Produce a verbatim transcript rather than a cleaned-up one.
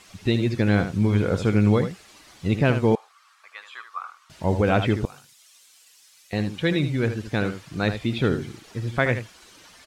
think it's gonna move a certain way, and you kind of go against your plan or without your plan. And TradingView has this kind of nice feature. It's in fact